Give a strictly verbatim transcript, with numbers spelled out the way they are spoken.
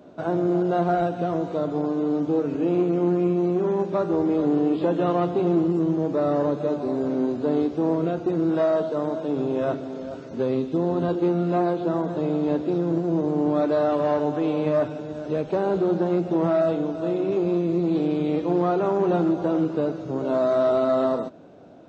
أنها كوكب دري يوقد من شجرة مباركة زيتونة لا شرقية زيتونة لا شرقية ولا غربية يكاد زيتها يضيء ولو لم تمسسه نار